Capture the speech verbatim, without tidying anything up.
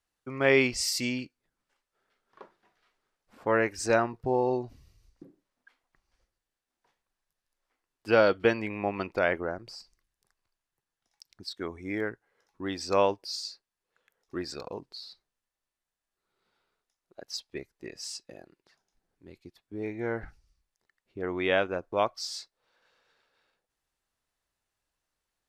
you may see, for example, the bending moment diagrams. Let's go here, results, results. Let's pick this and make it bigger. Here we have that box.